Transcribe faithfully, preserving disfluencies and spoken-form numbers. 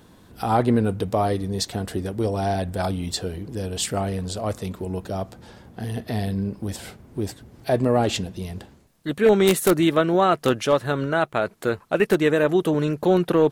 argument of debate in this country that we'll add value to, that Australians, I think, will look up and, and with with admiration at the end. Il primo ministro di Vanuatu, Jotham Napat, ha detto di aver avuto un incontro